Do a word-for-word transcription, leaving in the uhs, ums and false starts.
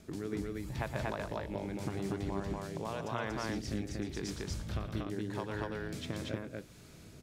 really, really have that light bulb moment for me with Mari. A lot of times you tend to just copy your color chant